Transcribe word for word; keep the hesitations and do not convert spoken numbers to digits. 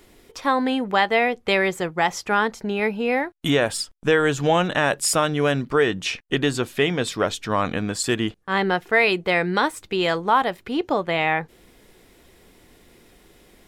Tell me whether there is a restaurant near here? Yes, there is one at San Yuan Bridge. It is a famous restaurant in the city. I'm afraid there must be a lot of people there.